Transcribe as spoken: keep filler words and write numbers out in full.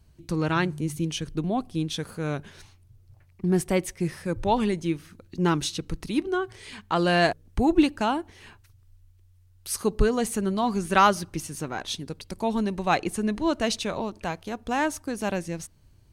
толерантність інших думок, інших мистецьких поглядів нам ще потрібна, але публіка схопилася на ноги зразу після завершення. Тобто такого не буває. І це не було те, що, о, так, я плескаю, зараз я